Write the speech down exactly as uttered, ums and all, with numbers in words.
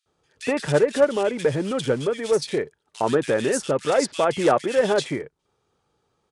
તે ખરેખર મારી બહેનનો જન્મદિવસ છે. અમે તેને સરપ્રાઈઝ પાર્ટી આપી રહ્યા છીએ.